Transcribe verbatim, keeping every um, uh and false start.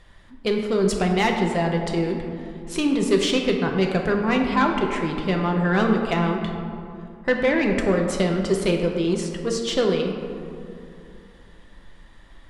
Influenced by Madge's attitude, seemed as if she could not make up her mind how to treat him on her own account. Her bearing towards him, to say the least, was chilly.